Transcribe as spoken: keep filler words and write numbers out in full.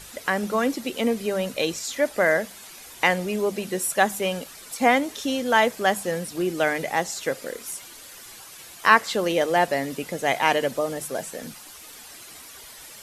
I'm going to be interviewing a stripper, and we will be discussing ten key life lessons we learned as strippers. Actually eleven, because I added a bonus lesson.